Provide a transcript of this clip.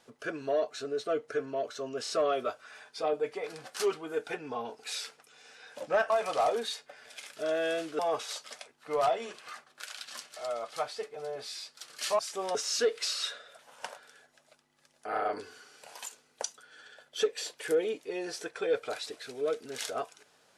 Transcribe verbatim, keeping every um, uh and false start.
the pin marks, and there's no pin marks on this side either. So they're getting good with their pin marks. That five of those, and the last grey uh, plastic, and there's the six. Um, sixth tree is the clear plastic, so we'll open this up.